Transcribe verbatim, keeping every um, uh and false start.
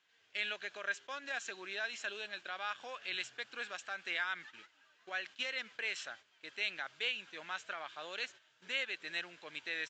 En lo que corresponde a seguridad y salud en el trabajo, el espectro es bastante amplio. Cualquier empresa que tenga veinte o más trabajadores debe tener un comité de